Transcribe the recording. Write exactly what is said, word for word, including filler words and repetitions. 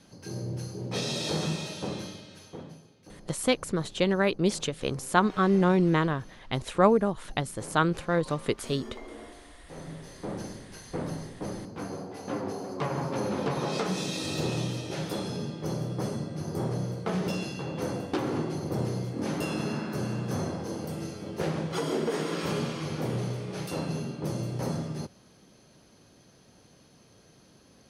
The sex must generate mischief in some unknown manner and throw it off as the sun throws off its heat.